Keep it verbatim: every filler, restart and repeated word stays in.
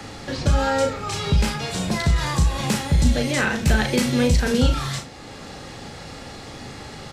Side. But yeah, that is my tummy.